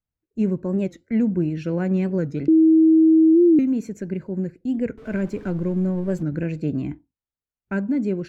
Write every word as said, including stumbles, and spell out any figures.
и выполнять любые желания владельца. Три месяца греховных игр ради огромного вознаграждения. Одна девушка